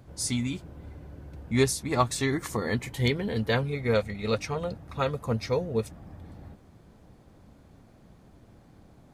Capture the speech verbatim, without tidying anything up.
C D, U S B auxiliary for entertainment, and down here you have your electronic climate control with